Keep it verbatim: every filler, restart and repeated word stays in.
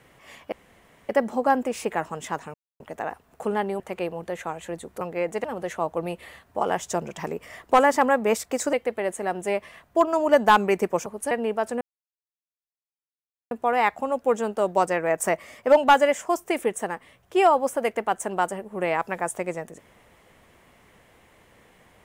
এতে ভোগান্তির শিকার হন সাধারণ ক্রেতারা। খুলনা নিউ থেকে এই মুহূর্তে সরাসরি যুক্ত সঙ্গে যেটা আমাদের সহকর্মী পলাশ চন্দ্র ঢালি। পলাশ, আমরা বেশ কিছু দেখতে পেরেছিলাম যে পণ্যমূল্যের দাম বৃদ্ধি প্রসঙ্গ হচ্ছে নির্বাচনের পরে এখনো পর্যন্ত বজায় রয়েছে এবং বাজারে স্বস্তি ফিরছে না। কি অবস্থা দেখতে পাচ্ছেন বাজারে ঘুরে, আপনার কাছ থেকে জানতে চাই।